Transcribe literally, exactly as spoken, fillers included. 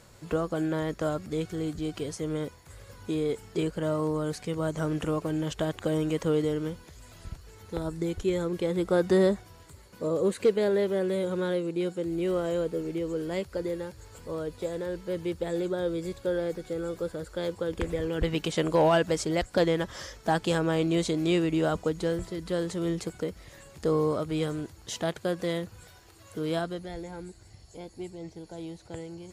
Draw करना है तो आप देख लीजिए कैसे मैं ये देख रहा हूँ, और उसके बाद हम ड्रॉ करना स्टार्ट करेंगे थोड़ी देर में। तो आप देखिए हम कैसे करते हैं। और उसके पहले पहले हमारे वीडियो पे न्यू आए हो तो वीडियो को लाइक कर देना, और चैनल पे भी पहली बार विजिट कर रहे हैं तो चैनल को सब्सक्राइब करके बेल नोटिफिकेशन को ऑल पे सिलेक्ट कर देना, ताकि हमारी न्यू से न्यू वीडियो आपको जल्द से जल्द से मिल सके। तो अभी हम स्टार्ट करते हैं। तो यहाँ पे पहले हम एच बी पेंसिल का यूज़ करेंगे।